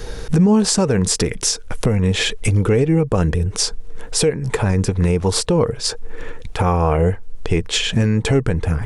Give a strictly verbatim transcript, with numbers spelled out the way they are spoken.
The more southern states furnish in greater abundance certain kinds of naval stores, tar, pitch, and turpentine.